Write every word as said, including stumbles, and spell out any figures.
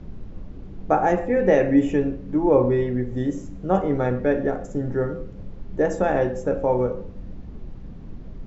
but I feel that we should do away with this not in my backyard syndrome that's why I stepped forward